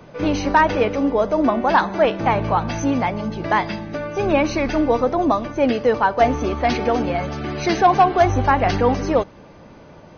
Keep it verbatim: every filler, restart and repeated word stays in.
第十八届中国东盟博览会在广西南宁举办。今年是中国和东盟建立对华关系三十周年，是双方关系发展中具有